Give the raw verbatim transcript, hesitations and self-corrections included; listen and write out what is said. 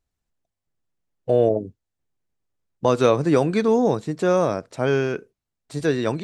어, 맞아. 근데 연기도 진짜 잘, 진짜 이제 연기